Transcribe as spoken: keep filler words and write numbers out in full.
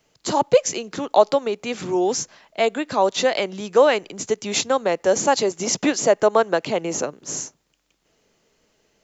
Topics include automotive rules, agriculture, and legal and institutional matters such as dispute settlement mechanisms.